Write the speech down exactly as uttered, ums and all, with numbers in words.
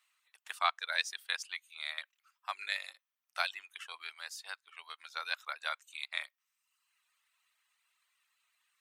इत्तेफाक की राय से फैसले किए हैं। हमने तालीम के शोबे में, सेहत के शोबे में ज़्यादा अखराजात किए हैं।